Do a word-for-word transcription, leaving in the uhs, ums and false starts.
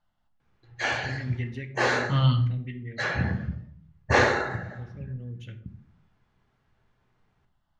Tam gelecek mi? Hmm. Tam bilmiyorum. Bakalım ne olacak.